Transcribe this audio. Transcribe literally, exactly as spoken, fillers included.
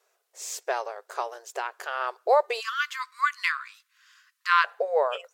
speller collins dot com or beyond your ordinary dot org.